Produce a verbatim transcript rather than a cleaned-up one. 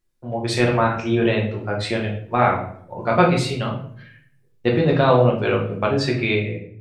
como que ser más libre en tus acciones. Va, o capaz que sí, ¿no? Depende de cada uno, pero me parece que